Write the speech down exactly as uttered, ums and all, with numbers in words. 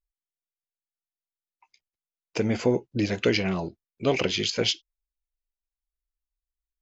També fou director general dels registres.